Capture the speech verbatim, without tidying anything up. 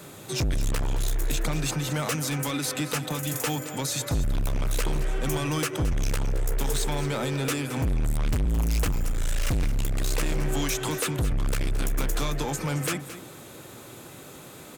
Ich bin raus. Ich kann dich nicht mehr ansehen, weil es geht unter die Haut. Was ich dachte damals dumm, immer Leute um mich rum. Doch es war mir eine Lehre, mein Leben, wo ich trotzdem drüber rede. Bleib gerade auf meinem Weg.